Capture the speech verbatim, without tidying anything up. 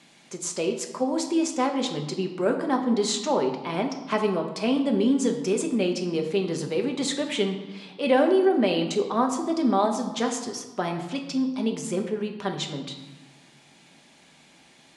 Did states cause the establishment to be broken up and destroyed, and, having obtained the means of designating the offenders of every description, it only remained to answer the demands of justice by inflicting an exemplary punishment.